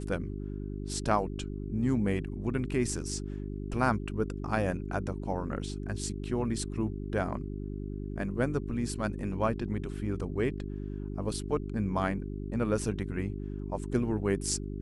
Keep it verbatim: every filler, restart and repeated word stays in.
them, stout, new-made wooden cases clamped with iron at the corners and securely screwed down. And when the policeman invited me to feel the weight, I was put in mind, in a lesser degree, of Gilverthwaite's